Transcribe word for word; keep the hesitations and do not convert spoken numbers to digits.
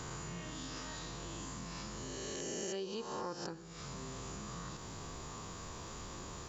зайди в фото